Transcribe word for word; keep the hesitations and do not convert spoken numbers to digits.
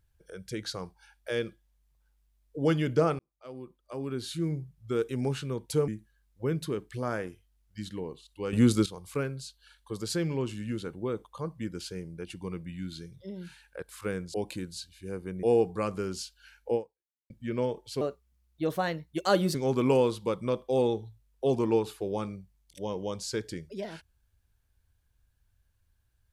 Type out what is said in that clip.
and take some. And when you're done, I would I would assume the emotional term when to apply these laws. Do I use this on friends? Because the same laws you use at work can't be the same that you're going to be using mm. at friends or kids, if you have any, or brothers, or, you know. So but you'll find you are using all the laws, but not all all the laws for one one, one setting. Yeah.